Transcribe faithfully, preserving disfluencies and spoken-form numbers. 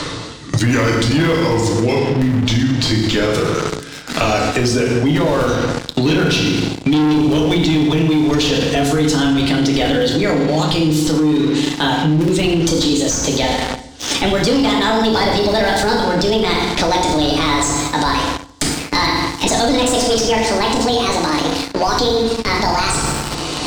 The idea of what we do together uh, is that we are liturgy. Meaning what we do when we worship every time we come together is we are walking through, uh, moving to Jesus together. And we're doing that not only by the people that are up front, but we're doing that collectively as a body. Uh, and so over the next six weeks, we are collectively as a body walking uh, the last